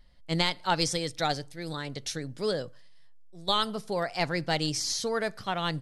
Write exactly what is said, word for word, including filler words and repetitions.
And that obviously is, draws a through line to True Blue. Long before everybody sort of caught on